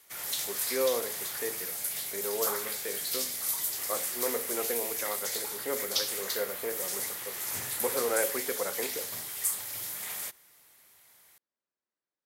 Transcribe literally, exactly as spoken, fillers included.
excursiones, etcétera. Pero bueno, no sé, yo no me fui, no tengo muchas vacaciones encima, pero las veces que me fui de vacaciones todas muchas cosas. ¿Vos alguna vez fuiste por agencia?